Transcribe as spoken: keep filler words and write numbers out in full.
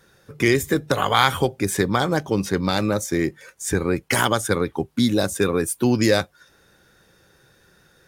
que este trabajo que semana con semana se, se recaba, se recopila, se reestudia,